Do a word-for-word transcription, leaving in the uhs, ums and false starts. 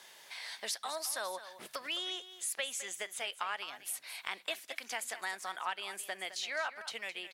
There's also three spaces that say audience, and if the contestant lands on audience, then it's your opportunity